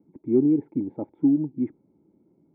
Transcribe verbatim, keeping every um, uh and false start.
K pionýrským savcům již